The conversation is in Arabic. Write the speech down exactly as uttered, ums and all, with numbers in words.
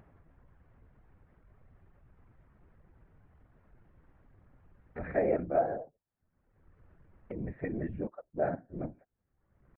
تخيل بقى إن فيلم الجوكر ده